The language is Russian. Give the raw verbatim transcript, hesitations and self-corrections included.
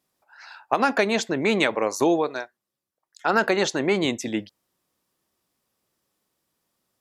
Она, конечно, менее образованная, она, конечно, менее интеллигентная.